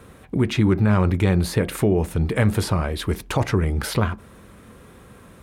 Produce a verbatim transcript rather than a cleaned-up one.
which he would now and again set forth and emphasize with tottering slap.